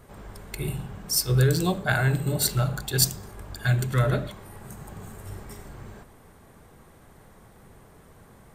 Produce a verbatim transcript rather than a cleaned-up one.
Okay, so there is no parent, no slug, just add the product.